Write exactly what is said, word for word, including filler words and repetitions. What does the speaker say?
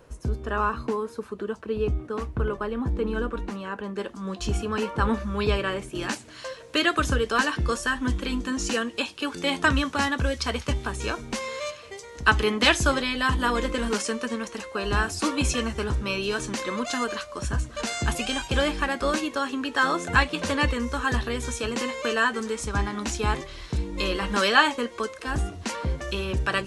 sus trabajos, sus futuros proyectos, por lo cual hemos tenido la oportunidad de aprender muchísimo y estamos muy agradecidas. Pero por sobre todas las cosas, nuestra intención es que ustedes también puedan aprovechar este espacio, aprender sobre las labores de los docentes de nuestra escuela, sus visiones de los medios, entre muchas otras cosas. Así que los quiero dejar a todos y todas invitados a que estén atentos a las redes sociales de la escuela, donde se van a anunciar eh, las novedades del podcast, eh, para